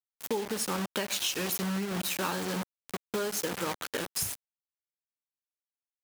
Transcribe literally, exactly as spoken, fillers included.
focus on textures and moods rather than closer rock riffs.